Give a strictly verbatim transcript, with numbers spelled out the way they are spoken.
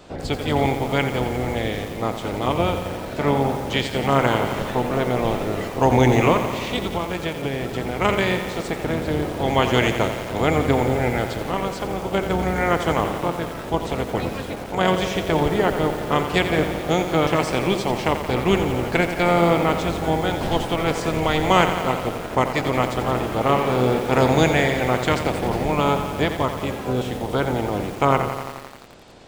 Să fie un guvern de Uniune Națională pentru gestionarea problemelor românilor și după alegerile generale să se creeze o majoritate. Guvernul de Uniune Națională înseamnă guvern de Uniune Națională, toate forțele politice. Am mai auzit și teoria că am pierde încă șase luni sau șapte luni. Cred că în acest moment costurile sunt mai mari dacă Partidul Național Liberal rămâne în această formulă de partid și guvern minoritar.